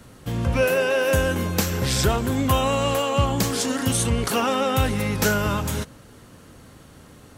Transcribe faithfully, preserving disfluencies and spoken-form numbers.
Ben жаным ау жүрсің қайда?